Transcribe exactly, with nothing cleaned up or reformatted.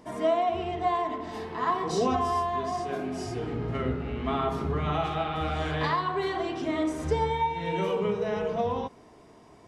What's the sense of hurting my pride? I really can't stay. Get over that hole.